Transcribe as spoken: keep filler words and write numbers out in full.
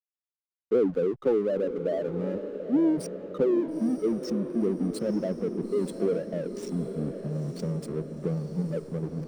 There you go, code right at the bottom, man. Use code E A T P O D twenty dollars for the first quarter at C P. You know what I'm saying? So if you're done, you like one of these